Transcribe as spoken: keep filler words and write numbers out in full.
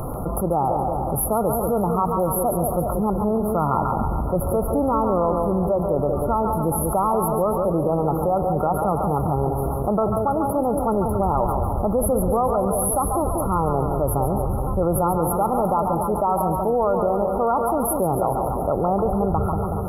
today. The start of two and a half year sentence for campaign fraud. The fifty-nine-year-old convicted of trying to disguise work that he did in a failed congressional campaign in both twenty ten and twenty twelve. And this is Rowland's second time in prison. He resigned as governor back in two thousand four during a corruption scandal that landed him behind.